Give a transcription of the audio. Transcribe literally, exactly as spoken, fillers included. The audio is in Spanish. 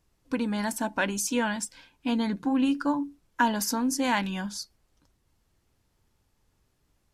Primeras apariciones en el público a los once años.